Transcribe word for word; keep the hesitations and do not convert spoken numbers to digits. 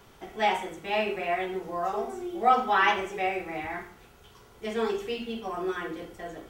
a glass that's very rare in the world. Worldwide, it's very rare. There's only three people online that does it.